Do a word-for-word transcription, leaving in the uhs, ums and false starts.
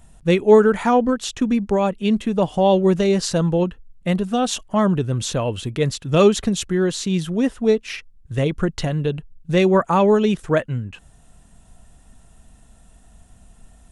They ordered halberds to be brought into the hall where they assembled, and thus armed themselves against those conspiracies with which they pretended they were hourly threatened.